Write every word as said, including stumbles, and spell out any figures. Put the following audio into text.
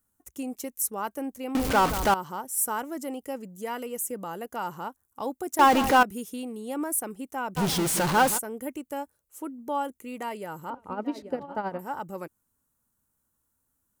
किञ्चित् स्वातन्त्र्यं प्राप्ताः सार्वजनिकविद्यालयस्य बालकाः औपचारिकाभिः नियम संहिताभिः सह सङ्घटित फुट्बाल् क्रीडायाः आविष्कर्तारः अभवन्।